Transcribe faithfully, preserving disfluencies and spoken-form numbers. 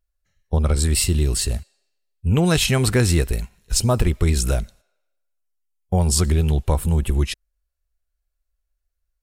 Он развеселился. «Ну, начнем с газеты. Смотри поезда». Он заглянул Пафнутьеву